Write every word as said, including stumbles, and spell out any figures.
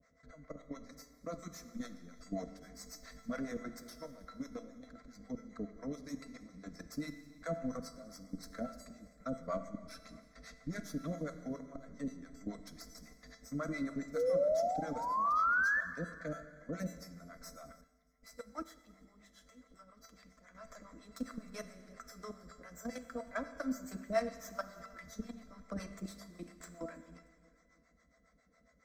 Там проходит разучивание творчесть. Мария Войцешонок выдала несколько сборников прозы и книг для детей, кому рассказывают сказки на два вушки. Верши новая форма яе творчости. С Марией Войцешонок сустрелась наша корреспондентка Валентина Аксак. Все больше и больше швейных белорусских литераторов, яких мы ведаем як цудовных празаиков, раптом задзіўляюцца сваім прыхільнікам паэтычнымі творамі.